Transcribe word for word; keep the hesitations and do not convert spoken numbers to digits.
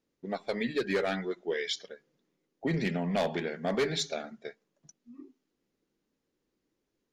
una famiglia di rango equestre, quindi non nobile ma benestante.